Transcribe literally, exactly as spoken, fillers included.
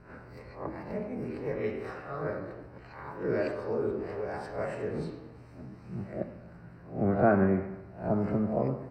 I think we can't make comment after that close. We'll ask questions. One more time, any comments on the public?